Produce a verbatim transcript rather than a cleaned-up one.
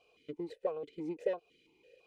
and followed his example.